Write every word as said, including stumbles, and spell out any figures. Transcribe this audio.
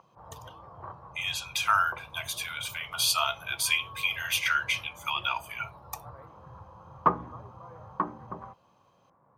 He is interred next to his famous son at Saint Peter's Church in Philadelphia.